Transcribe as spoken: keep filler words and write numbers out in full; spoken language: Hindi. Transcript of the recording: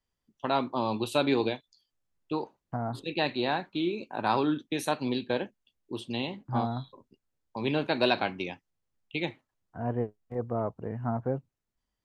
थोड़ा अ, गुस्सा भी हो गए। तो हाँ उसने क्या किया कि राहुल के साथ मिलकर उसने अ, हाँ। विनोद का गला काट दिया। ठीक है। अरे बाप रे, हाँ फिर?